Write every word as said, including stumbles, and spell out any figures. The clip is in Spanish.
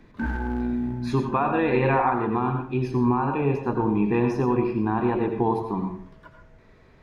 Su padre era alemán y su madre estadounidense originaria de Boston.